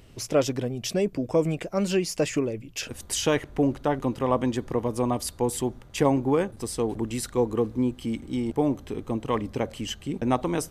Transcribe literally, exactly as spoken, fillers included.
U Straży Granicznej pułkownik Andrzej Stasiulewicz. W trzech punktach kontrola będzie prowadzona w sposób ciągły. To są Budzisko, Ogrodniki i punkt kontroli Trakiszki. Natomiast